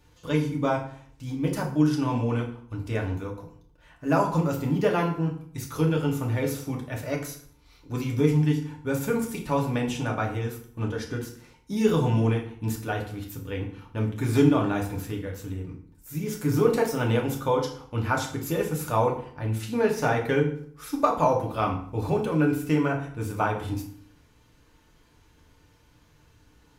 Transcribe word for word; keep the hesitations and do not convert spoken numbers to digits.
spreche ich über die metabolischen Hormone und deren Wirkung. Laura kommt aus den Niederlanden, ist Gründerin von Health Food F X, wo sie wöchentlich über fünfzigtausend Menschen dabei hilft und unterstützt, ihre Hormone ins Gleichgewicht zu bringen und damit gesünder und leistungsfähiger zu leben. Sie ist Gesundheits- und Ernährungscoach und hat speziell für Frauen ein Female Cycle Superpower Programm rund um das Thema des weiblichen